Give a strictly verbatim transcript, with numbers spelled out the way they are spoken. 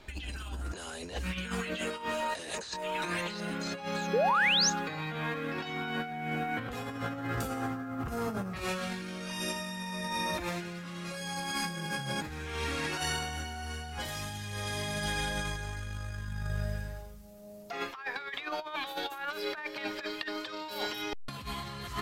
Nine X.